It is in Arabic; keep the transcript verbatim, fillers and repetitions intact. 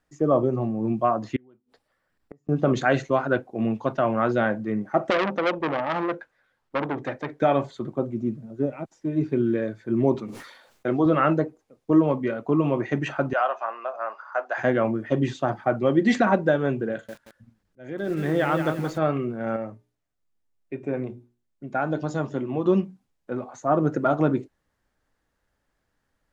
صلة بينهم وبين بعض، في ود، تحس إن أنت مش عايش لوحدك ومنقطع ومنعزل عن الدنيا. حتى لو أنت برضه مع أهلك برضه بتحتاج تعرف صداقات جديدة، غير عكس إيه في ال- في المدن. المدن عندك كله ما بي... كله ما بيحبش حد يعرف عن عن حد حاجة، أو ما بيحبش يصاحب حد، ما بيديش لحد أمان بالآخر. ده غير إن هي عندك مثلا آه، إيه تاني، أنت عندك مثلا في المدن الأسعار بتبقى أغلى بكتير.